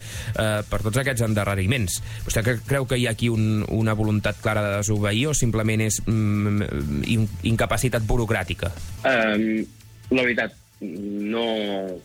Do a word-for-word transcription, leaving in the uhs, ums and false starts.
eh, per tots aquests endarreriments. Vostè creu que hi ha aquí un, una voluntat clara de desobeir o simplement és mm, incapacitat burocràtica? Um, la veritat, no,